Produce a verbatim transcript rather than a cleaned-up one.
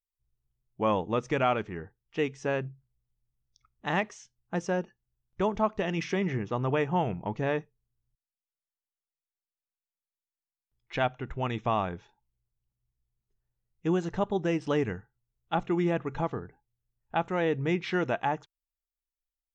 "Well, let's get out of here," Jake said. "Ax," I said, "don't talk to any strangers on the way home, okay?" Chapter twenty-five. It was a couple days later, after we had recovered, after I had made sure that Ax